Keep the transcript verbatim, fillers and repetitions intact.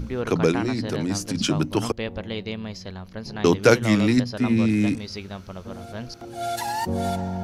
கபலீத மிஸ்டிச்ச בתוך பேப்பர்ல இதே மாதிரி செய்யலாம் फ्रेंड्स. நான் இந்த வீடியோல பேசலாம் போறது மியூசிக் தான் பண்ண போறேன் फ्रेंड्स.